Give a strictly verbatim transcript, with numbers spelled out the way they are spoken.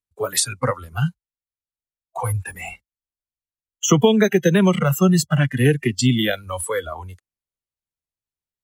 ¿Cuál es el problema? Cuénteme. Suponga que tenemos razones para creer que Gillian no fue la única.